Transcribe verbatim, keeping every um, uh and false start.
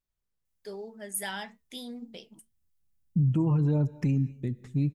दो हजार तीन पे। दो हज़ार तीन पे ठीक